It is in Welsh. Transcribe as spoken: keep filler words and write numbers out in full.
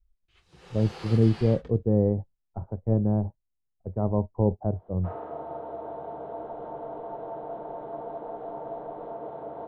Roedd cyfreithiau o de a chacennau a gafodd pob person.